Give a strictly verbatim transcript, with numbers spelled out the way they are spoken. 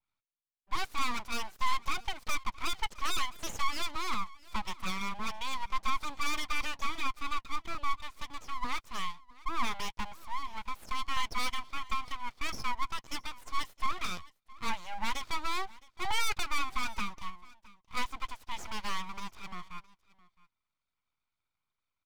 This Valentine's Day, Dunkin's got the perfect colors to show your love. So get down on one knee with a dozen brownie butter donuts and a Cocoa Mocha signature latte. Or make them swoon with a strawberry dragon fruit Dunkin' refresher with a Cupid's twist donut. Are you ready for love? America runs on Dunkin'. Price and participation may vary. Limited time offer.